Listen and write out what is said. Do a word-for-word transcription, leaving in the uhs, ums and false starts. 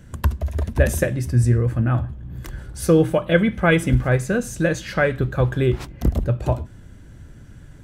Let's set this to zero for now. So for every price in prices, let's try to calculate the pot.